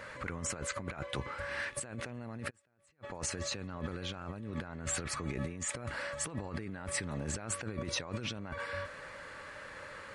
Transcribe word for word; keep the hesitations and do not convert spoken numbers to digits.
u Prvom svetskom ratu. Centralna manifestacija posvećena obeležavanju Dana srpskog jedinstva, slobode i nacionalne zastave biće održana